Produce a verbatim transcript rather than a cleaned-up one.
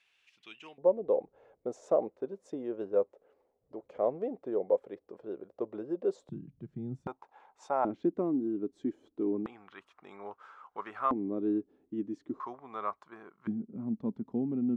att jobba med dem. Men samtidigt ser ju vi att då kan vi inte jobba fritt och frivilligt. Då blir det styrt. Det finns ett särskilt angivet syfte och en inriktning. Och, och vi hamnar i, i diskussioner att vi, vi antar att det kommer en